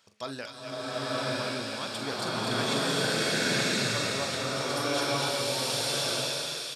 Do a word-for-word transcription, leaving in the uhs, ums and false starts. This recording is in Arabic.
تطلع معلومات ويعتمد عليها.